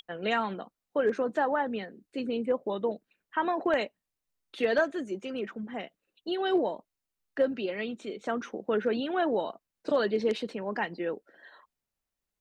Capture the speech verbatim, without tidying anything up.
能量的，或者说在外面进行一些活动，他们会觉得自己精力充沛，因为我跟别人一起相处，或者说因为我做了这些事情，我感觉